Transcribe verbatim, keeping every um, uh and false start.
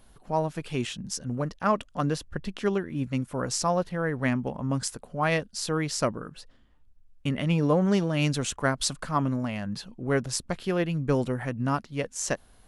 qualifications and went out on this particular evening for a solitary ramble amongst the quiet Surrey suburbs, in any lonely lanes or scraps of common land where the speculating builder had not yet set